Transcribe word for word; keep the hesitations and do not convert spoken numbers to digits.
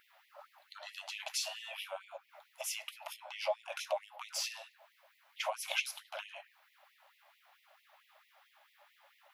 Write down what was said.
donner des directives, euh, essayer de comprendre les gens, être dans l'empathie. Tu vois, c'est quelque chose qui me plairait.